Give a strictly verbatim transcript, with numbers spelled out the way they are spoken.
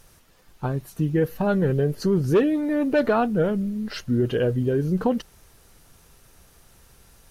Als die Gefangenen zu singen begannen, spürte er wieder diesen Kontrast.